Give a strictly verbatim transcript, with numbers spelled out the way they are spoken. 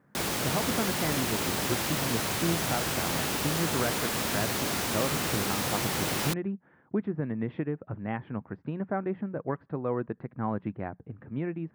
To help us understand these issues, we're speaking with Sue Karasawa, Senior Director of Strategy and Development for the Nonprofit Community, which is an initiative of National Christina Foundation that works to lower the technology gap in communities